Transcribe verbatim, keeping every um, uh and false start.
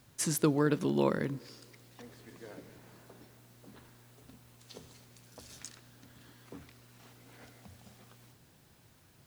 This is the word of the Lord. Thanks be to God.